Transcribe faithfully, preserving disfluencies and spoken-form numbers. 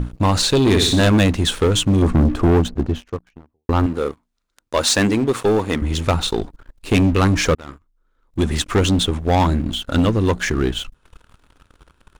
Marsilius now made his first movement towards the destruction of Orlando by sending before him his vassal, King Blanchardin, with his presents of wines and other luxuries.